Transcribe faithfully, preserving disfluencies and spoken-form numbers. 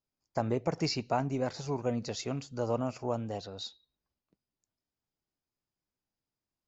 També participà en diverses organitzacions de dones ruandeses.